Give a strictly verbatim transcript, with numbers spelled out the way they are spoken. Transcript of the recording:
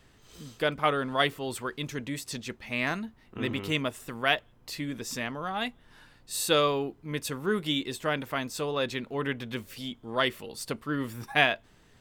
gunpowder and rifles were introduced to Japan, and mm-hmm. they became a threat to the samurai. So Mitsurugi is trying to find Soul Edge in order to defeat rifles, to prove that